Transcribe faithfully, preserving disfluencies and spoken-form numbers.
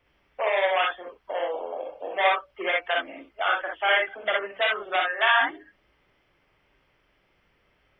o, o, o mort directament. El que es fa és comptabilitzar-los durant l'any